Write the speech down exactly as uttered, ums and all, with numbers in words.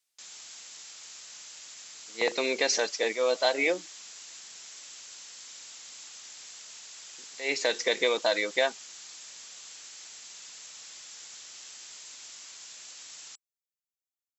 ये तुम क्या सर्च करके बता रही हो? ये सर्च करके बता रही हो क्या?